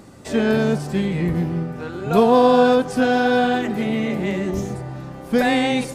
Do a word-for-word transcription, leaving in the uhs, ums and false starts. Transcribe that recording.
Just to you, the Lord turned his face